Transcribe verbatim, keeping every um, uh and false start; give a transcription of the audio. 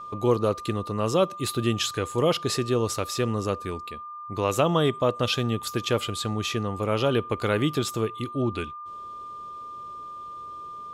гордо откинута назад, и студенческая фуражка сидела совсем на затылке. Глаза мои по отношению к встречавшимся мужчинам выражали покровительство и удаль.